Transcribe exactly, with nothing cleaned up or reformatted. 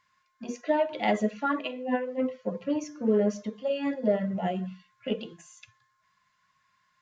Described as a fun environment for preschoolers to play and learn by critics.